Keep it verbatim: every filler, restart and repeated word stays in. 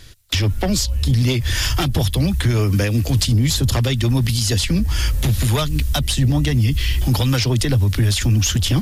Je pense qu'il est important que ben, on continue ce travail de mobilisation pour pouvoir absolument gagner. Une grande majorité de la population nous soutient.